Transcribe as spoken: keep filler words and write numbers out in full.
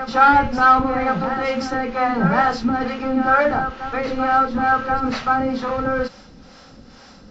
Shot now moving up to take second. Has Magic in third. Facing out now comes Spanish Owners.